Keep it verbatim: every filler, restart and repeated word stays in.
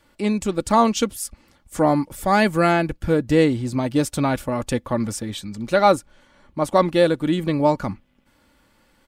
into the townships from five rand per day. He's my guest tonight for our Tech Conversations. Mhlekazi Maskwamkele, good evening, welcome.